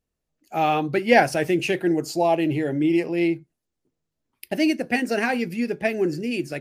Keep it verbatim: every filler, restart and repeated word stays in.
Um, but yes, I think Chychrun would slot in here immediately. I think it depends on how you view the Penguins' needs. Like